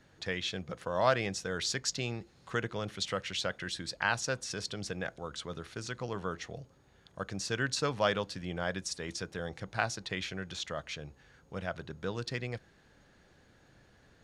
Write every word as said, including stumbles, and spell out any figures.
But for our audience, there are sixteen critical infrastructure sectors whose assets, systems, and networks, whether physical or virtual, are considered so vital to the United States that their incapacitation or destruction would have a debilitating effect